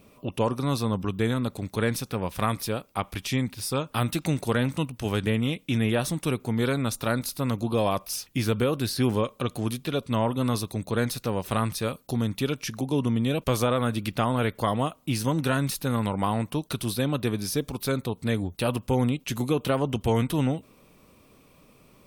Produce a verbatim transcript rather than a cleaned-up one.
от органа за наблюдение на конкуренцията във Франция, а причините са антиконкурентното поведение и неясното рекламиране на страницата на Google Ads. Изабел де Силва, ръководителят на органа за конкуренцията във Франция, коментира, че Google доминира пазара на дигитална реклама извън границите на нормалното, като взема деветдесет процента от него. Тя допълни, че Google трябва допълнително